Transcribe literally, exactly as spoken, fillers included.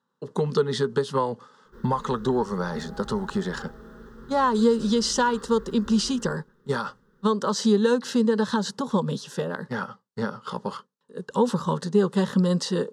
opkomt, dan is het best wel makkelijk doorverwijzen. Dat hoor ik je zeggen. Ja, je, je zaait wat implicieter. Ja. Want als ze je leuk vinden, dan gaan ze toch wel met je verder. Ja, ja, grappig. Het overgrote deel krijgen mensen